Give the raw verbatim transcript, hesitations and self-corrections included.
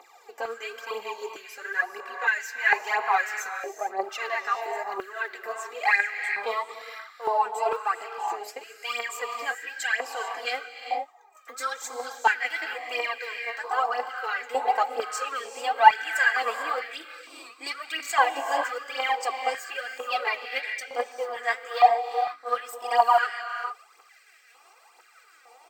Article देख रहे हैं, ये तीन सौ निन्यानवे की प्राइस में आ गया। पॉलिसी सपोर्ट कन्वेंशन है, काफ़ी ज़्यादा न्यू आर्टिकल्स भी ऐड हो चुके हैं और जो लोग बाटा की शूज़ खरीदते हैं सबकी अपनी चॉइस होती है। जो शूज़ बाटा के खरीदते हैं तो उनको पता होगा कि क्वालिटी में काफ़ी अच्छी मिलती है, वैरायटी ज़्यादा नहीं होती, लिमिटेड से आर्टिकल्स होते हैं, चप्पल्स भी होती है, मेडिकल चप्पल भी मिल जाती है और इसके अलावा